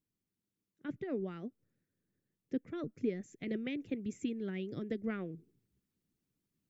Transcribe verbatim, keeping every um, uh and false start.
After a while, the crowd clears and a man can be seen lying on the ground.